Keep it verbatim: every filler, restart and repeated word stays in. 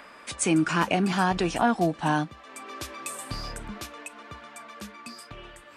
zehn Kilometer pro Stunde durch Europa.